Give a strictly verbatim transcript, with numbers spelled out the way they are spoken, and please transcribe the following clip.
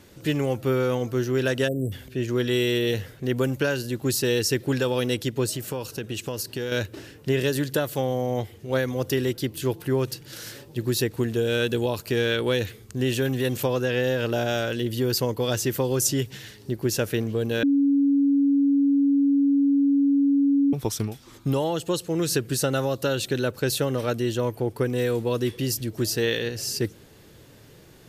Puis nous, on peut, on peut jouer la gagne, puis jouer les, les bonnes places. Du coup, c'est, c'est cool d'avoir une équipe aussi forte. Et puis, je pense que les résultats font ouais, monter l'équipe toujours plus haute. Du coup, c'est cool de, de voir que ouais, les jeunes viennent fort derrière. Là, les vieux sont encore assez forts aussi. Du coup, ça fait une bonne... forcément. Non, je pense pour nous, c'est plus un avantage que de la pression. On aura des gens qu'on connaît au bord des pistes. Du coup, c'est... c'est